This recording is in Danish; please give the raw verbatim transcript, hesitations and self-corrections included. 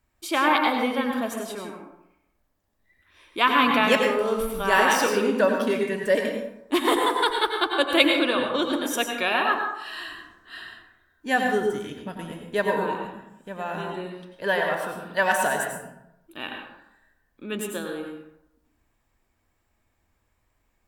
jeg er lidt af en præstation. Jeg har engang yep. gået fra... Jeg så ingen domkirke den dag. Den kunne det overhovedet lade sig gøre. Jeg ved det ikke, Maria. Jeg var ung. Jeg var... Eller jeg var femten. Jeg var seksten. Ja. Men stadig.